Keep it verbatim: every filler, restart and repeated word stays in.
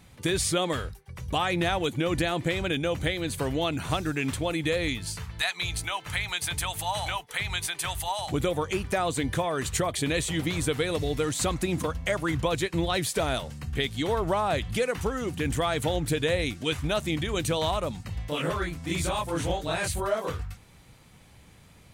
This summer, buy now with no down payment and no payments for one hundred twenty days. That means no payments until fall. No payments until fall. With over eight thousand cars, trucks, and S U Vs available, there's something for every budget and lifestyle. Pick your ride, get approved, and drive home today with nothing due until autumn. But hurry, these offers won't last forever.